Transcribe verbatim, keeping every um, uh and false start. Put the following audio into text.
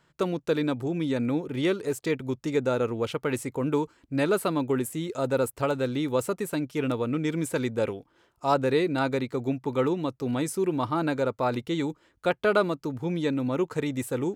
ಸುತ್ತಮುತ್ತಲಿನ ಭೂಮಿಯನ್ನು real estate ಗುತ್ತಿಗೆದಾರರು ವಶಪಡಿಸಿಕೊಂಡು, ನೆಲಸಮಗೊಳಿಸಿ ಅದರ ಸ್ಥಳದಲ್ಲಿ ವಸತಿ ಸಂಕೀರ್ಣವನ್ನು ನಿರ್ಮಿಸಲಿದ್ದರು, ಆದರೆ ನಾಗರಿಕ ಗುಂಪುಗಳು ಮತ್ತು ಮೈಸೂರು ಮಹಾನಗರ ಪಾಲಿಕೆಯು ಕಟ್ಟಡ ಮತ್ತು ಭೂಮಿಯನ್ನು ಮರುಖರೀದಿಸಲು